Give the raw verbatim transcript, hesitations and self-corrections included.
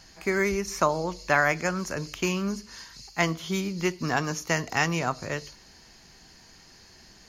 Mercury sold dragons and kings, and he didn't understand any of it.